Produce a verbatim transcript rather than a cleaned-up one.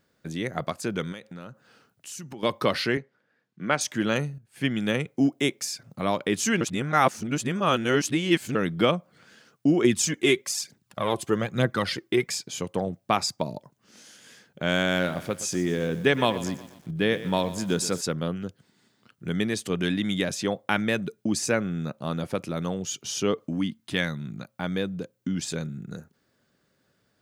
À partir de maintenant, tu pourras cocher masculin, féminin ou X. Alors, es-tu un gars ou es-tu X? Alors, tu peux maintenant cocher X sur ton passeport. Euh, en fait, c'est euh, dès mardi, dès mardi de cette semaine, le ministre de l'Immigration, Ahmed Hussein, en a fait l'annonce ce week-end. Ahmed Hussein.